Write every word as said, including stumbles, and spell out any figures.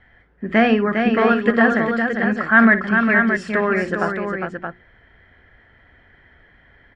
They were they, people they of the desert, the desert and clamored to hear the stories about, stories about